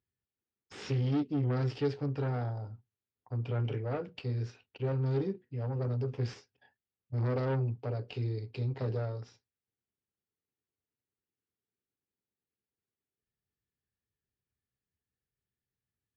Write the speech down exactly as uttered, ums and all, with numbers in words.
Sí, y más que es contra, contra el rival, que es Real Madrid, y vamos ganando, pues mejor aún para que queden callados.